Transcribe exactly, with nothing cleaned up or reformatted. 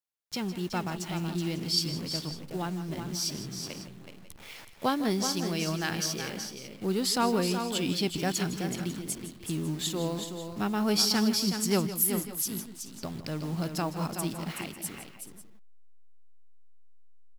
降低爸爸参与意愿的行为叫做关门行为。关门行为有哪些？我就稍微举一些比较常见的例子，比如说妈妈会相信只有自己懂得如何照顾好自己的孩子，